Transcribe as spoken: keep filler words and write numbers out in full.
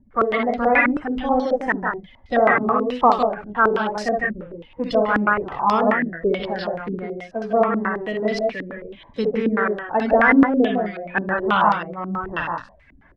For the brain composed sound, there are multiple unlike substances who don't mind all the eternal feelings of romance and mystery. They do not abandon memory and rely on the past.